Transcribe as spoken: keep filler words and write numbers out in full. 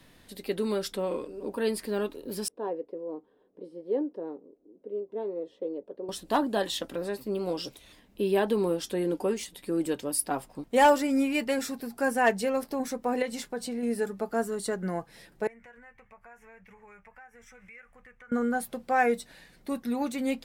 Все-таки думаю, что украинский народ заставит его президента принять правильное решение, потому что так дальше продолжаться не может. И я думаю, что Янукович все-таки уйдет в отставку. Я уже не ведаю, что тут сказать. Дело в том, что поглядишь по телевизору, показывают одно, по интернету показывают другое, показывают, что Беркути там наступают, тут люди не